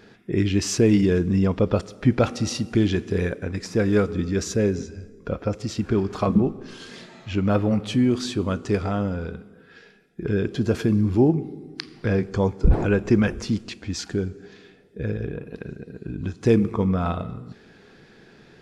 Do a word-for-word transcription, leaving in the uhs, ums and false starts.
Et j'essaye, n'ayant pas part- pu participer, j'étais à l'extérieur du diocèse, pas participer aux travaux, je m'aventure sur un terrain euh, euh, tout à fait nouveau euh, quant à la thématique, puisque euh, le thème qu'on m'a